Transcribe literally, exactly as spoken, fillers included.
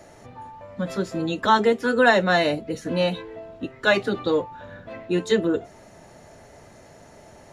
まあ、そうですね、にかげつぐらい前ですね。一回ちょっと YouTube